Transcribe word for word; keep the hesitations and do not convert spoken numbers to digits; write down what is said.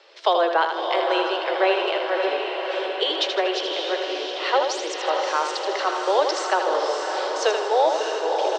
follow button and leaving a rating and review. Each rating and review helps this podcast become more discoverable, so more people can